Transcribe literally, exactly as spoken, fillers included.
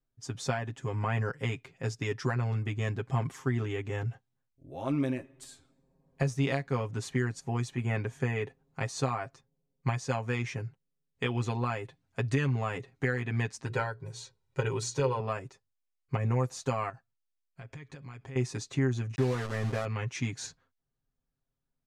It subsided to a minor ache as the adrenaline began to pump freely again. One minute. As the echo of the spirit's voice began to fade, I saw it. My salvation. It was a light, a dim light, buried amidst the darkness, but it was still a light. My North Star. I picked up my pace as tears of joy ran down my cheeks.